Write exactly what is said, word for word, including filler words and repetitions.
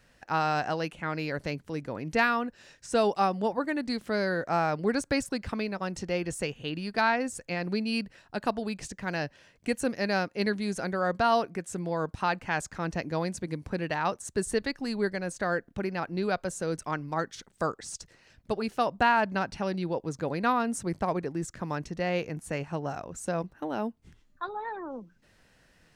Uh, L A County are thankfully going down. So um, what we're going to do for, um, we're just basically coming on today to say hey to you guys. And we need a couple weeks to kind of get some in, uh, interviews under our belt, get some more podcast content going so we can put it out. Specifically, we're going to start putting out new episodes on March first. But we felt bad not telling you what was going on. So we thought we'd at least come on today and say hello. So hello. Hello.